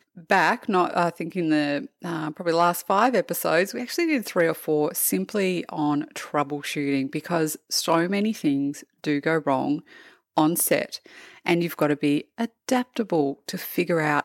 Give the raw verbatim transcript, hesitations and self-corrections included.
back, not I think in the uh, probably last five episodes, we actually did three or four simply on troubleshooting, because so many things do go wrong on set, and you've got to be adaptable to figure out